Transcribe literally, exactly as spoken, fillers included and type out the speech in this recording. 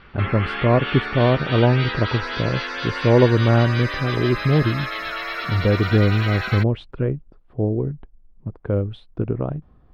and from star to star along the track of stars, the soul of a man may travel with more ease, and there the journey lies no more straight forward, but curves to the right.